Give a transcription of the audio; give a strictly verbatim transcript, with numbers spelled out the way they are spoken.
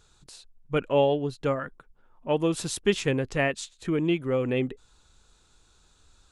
but all was dark, although suspicion attached to a Negro named